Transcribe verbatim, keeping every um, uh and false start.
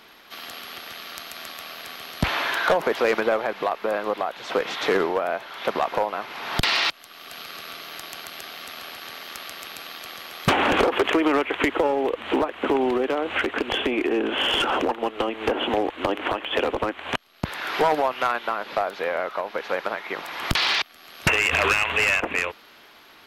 Goldfish Lima's overhead Blackburn would like to switch to, uh, to Blackpool now. Goldfish Lima, roger, free call, Blackpool radar, frequency is one one nine decimal nine five zero, bye bye. one one nine nine five zero, Goldfish Lima, thank you. Around the airfield.